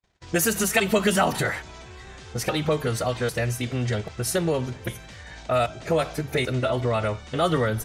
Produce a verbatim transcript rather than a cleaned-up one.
This is the Skalipoka's altar. The Skalipoka's altar stands deep in the jungle, the symbol of the uh, collective faith in the El Dorado. In other words,